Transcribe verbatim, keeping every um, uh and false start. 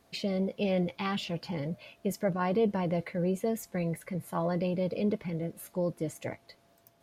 In Asherton is provided by the Carrizo Springs Consolidated Independent School District.